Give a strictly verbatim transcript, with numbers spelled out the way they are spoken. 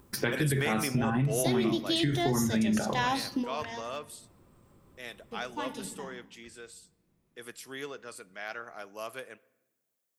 Expected to cost nine point two four million dollars. God loves, and I love the story of Jesus. If it's real, it doesn't matter. I love it. And